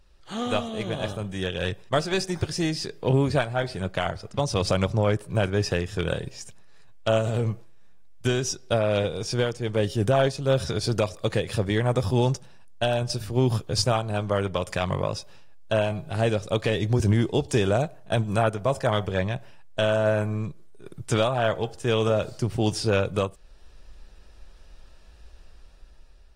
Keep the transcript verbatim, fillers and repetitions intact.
Ik dacht, ik ben echt een diarree. Maar ze wist niet precies hoe zijn huis in elkaar zat. Want ze was daar nog nooit naar de wc geweest. Um, dus uh, ze werd weer een beetje duizelig. Ze dacht, oké, okay, ik ga weer naar de grond. En ze vroeg snel aan hem waar de badkamer was. En hij dacht, oké, okay, ik moet haar nu optillen en naar de badkamer brengen. En terwijl hij haar optilde, toen voelde ze dat